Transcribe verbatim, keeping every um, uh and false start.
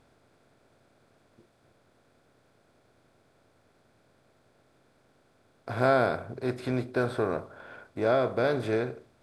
Ha, etkinlikten sonra. Ya bence